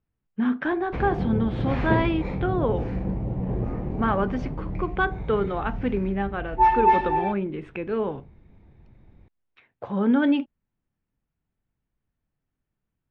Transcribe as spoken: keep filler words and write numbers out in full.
なかなかその素材と、まあ、私クックパッドのアプリ見ながら作ることも多いんですけど、この肉